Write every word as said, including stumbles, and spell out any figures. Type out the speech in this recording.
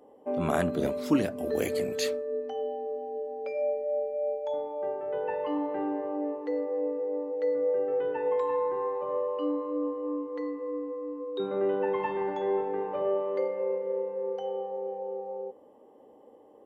the mind becomes fully awakened.